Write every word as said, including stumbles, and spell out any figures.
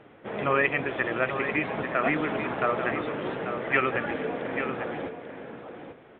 No dejen de celebrar que Cristo está vivo y resucitado de los muertos. Dios los bendiga. Dios los bendiga.